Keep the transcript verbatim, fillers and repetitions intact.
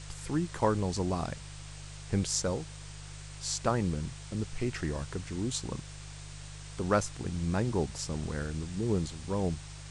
three cardinals alive, himself, Steinman, and the Patriarch of Jerusalem. The rest lay mangled somewhere in the ruins of Rome,